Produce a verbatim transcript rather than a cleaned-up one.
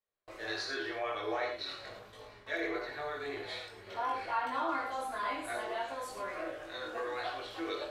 And it says you want a light. Eddie, what the hell are these? I, I know, aren't those nice? Uh, I got those for you. Uh, what am I supposed to do with them?